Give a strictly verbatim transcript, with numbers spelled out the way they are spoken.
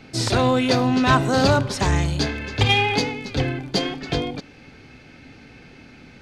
Sew your mouth up tight.